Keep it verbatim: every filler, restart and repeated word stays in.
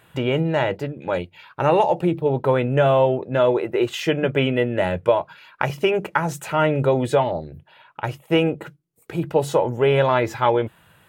in there, didn't we? And a lot of people were going, no, no, it, it shouldn't have been in there. But I think as time goes on, I think people sort of realise how important